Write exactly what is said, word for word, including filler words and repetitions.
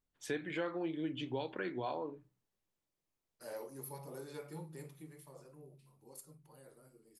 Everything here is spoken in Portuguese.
Sempre jogam de igual para igual, né? É, e o Fortaleza já tem um tempo que vem fazendo boas campanhas, né?